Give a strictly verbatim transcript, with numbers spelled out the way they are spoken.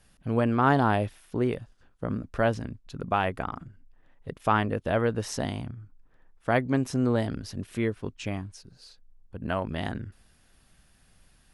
And when mine eye fleeth from the present to the bygone, it findeth ever the same fragments and limbs and fearful chances, but no men.